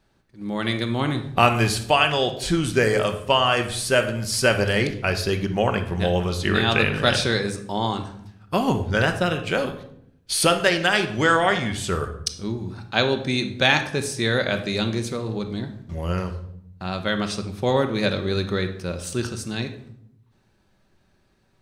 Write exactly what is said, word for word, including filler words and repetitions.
Good morning, good morning. On this final Tuesday of five seven seven eight, I say good morning from yeah. all of us here now at J N N. Now the pressure is on. Oh, then that's not a joke. Sunday night, where are you, sir? Ooh, I will be back this year at the Young Israel of Woodmere. Wow. Uh, very much looking forward. We had a really great uh, Slichas night.